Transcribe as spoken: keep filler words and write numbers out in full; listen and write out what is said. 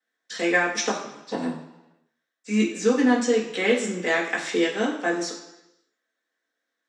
Träger bestochen hat. Die sogenannte Gelsenberg-Affäre, weil es